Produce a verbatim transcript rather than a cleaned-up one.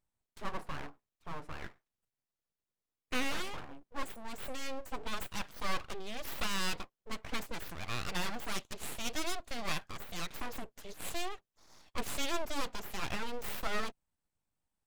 terrifying, terrifying. I was listening to this episode, and you said the Christmas sweater, and I was like, if she didn't do it this year, I was like, did she? If she didn't do it this year, I am so